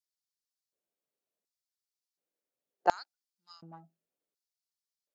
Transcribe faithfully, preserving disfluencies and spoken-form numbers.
Так, мама.